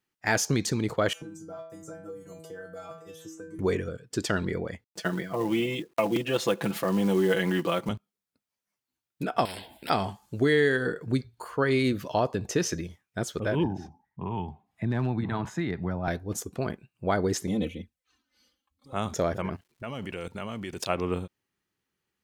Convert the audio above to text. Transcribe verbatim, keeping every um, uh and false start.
asking me too many questions about things I know you don't care about. It's just a good way to to turn me away, turn me off. Are we are we just like confirming that we are angry black men? No, no. We're we crave authenticity. That's what that Ooh. is. Oh. And then when we don't see it, we're like, what's the point? Why waste the energy? Oh, so I that, might, that might be the that might be the title of the